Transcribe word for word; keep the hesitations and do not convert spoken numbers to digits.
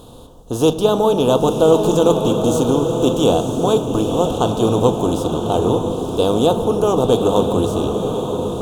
যেতিয়া মই নিৰাপত্তাৰক্ষীজনক টিপ দিছিলোঁ তেতিয়া মই এক বৃহৎ শান্তি অনুভৱ কৰিছিলোঁ আৰু তেওঁ ইয়াক সুন্দৰভাৱে গ্ৰহণ কৰিছিল।